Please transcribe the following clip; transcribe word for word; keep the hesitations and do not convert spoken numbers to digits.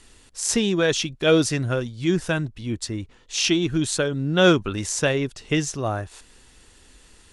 See where she goes in her youth and beauty, she who so nobly saved his life.